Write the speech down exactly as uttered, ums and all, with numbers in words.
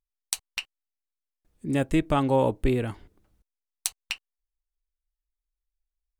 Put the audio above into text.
Nyathi pango opira